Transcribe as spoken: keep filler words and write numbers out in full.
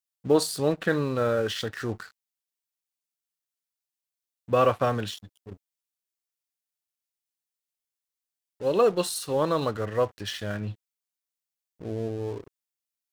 بُص، ممكن آه، الشكشوكة، باعرف أعمل الشكشوكة. والله بُص، هو أنا ما جرّبتش يعني و